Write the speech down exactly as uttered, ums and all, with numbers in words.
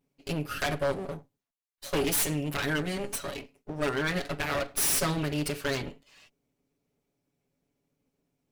incredible place and environment to like learn about so many different